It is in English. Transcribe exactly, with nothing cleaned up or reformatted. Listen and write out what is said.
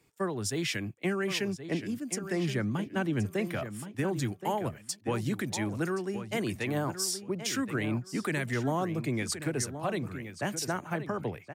fertilization, aeration, fertilization, and even some aeration, things you might not even think of. They'll do all of it, while you can do literally anything else. With TruGreen, you can have your lawn looking as good as a putting green. That's not hyperbole.